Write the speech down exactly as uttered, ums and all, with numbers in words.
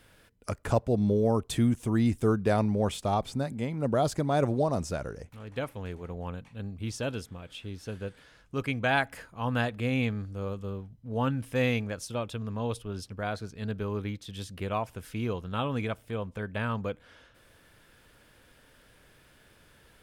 a couple more, two, three, third down more stops in that game, Nebraska might have won on Saturday. Well, he definitely would have won it, and he said as much. He said that looking back on that game, the the one thing that stood out to him the most was Nebraska's inability to just get off the field, and not only get off the field on third down, but